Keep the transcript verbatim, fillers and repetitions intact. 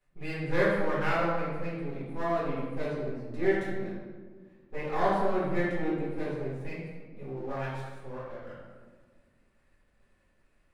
being therefore not only cling to equality because it is dear to them, they also adhere to it because they think it will last forever.